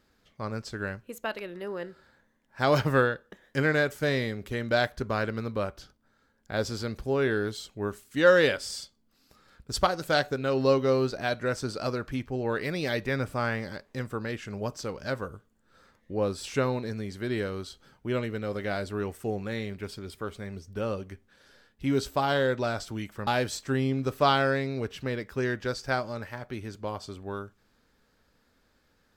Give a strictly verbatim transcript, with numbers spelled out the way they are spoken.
on Instagram. He's about to get a new one. However, internet fame came back to bite him in the butt, as his employers were furious. Despite the fact that no logos, addresses, other people, or any identifying information whatsoever was shown in these videos, we don't even know the guy's real full name, just that his first name is Doug. He was fired last week from live streamed the firing, which made it clear just how unhappy his bosses were.